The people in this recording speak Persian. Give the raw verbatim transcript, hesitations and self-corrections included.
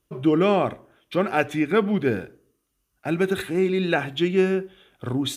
دلار، چون عتیقه بوده. البته خیلی لهجه روسی